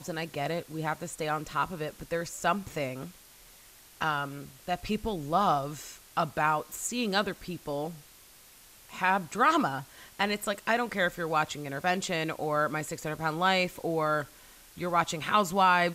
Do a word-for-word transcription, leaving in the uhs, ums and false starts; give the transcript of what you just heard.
and I get it. We have to stay on top of it. But there's something um, that people love about seeing other people have drama. And it's like, I don't care if you're watching Intervention or My six hundred pound Life or you're watching Housewives.